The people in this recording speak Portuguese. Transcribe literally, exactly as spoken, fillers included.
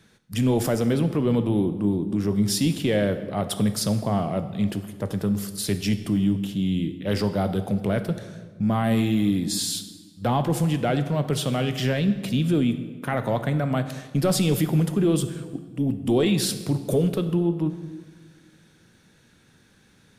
De novo, faz o mesmo problema do, do, do jogo em si, que é a desconexão com a, a, entre o que está tentando ser dito e o que é jogado é completa, mas dá uma profundidade para uma personagem que já é incrível e, cara, coloca ainda mais. Então, assim, eu fico muito curioso. O dois, por conta do... do